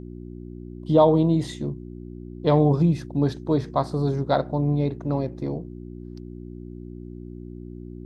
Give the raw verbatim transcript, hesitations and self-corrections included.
que ao início é um risco, mas depois passas a jogar com dinheiro que não é teu.